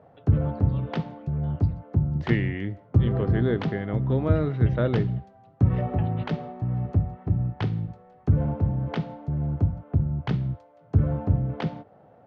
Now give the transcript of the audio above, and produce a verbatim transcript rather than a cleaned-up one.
Esperemos que todos no vuelvan a hacer. Sí, imposible, el que no coma se sale.